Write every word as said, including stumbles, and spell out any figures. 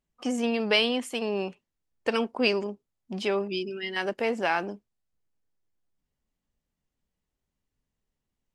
rockzinho bem assim, tranquilo de ouvir, não é nada pesado.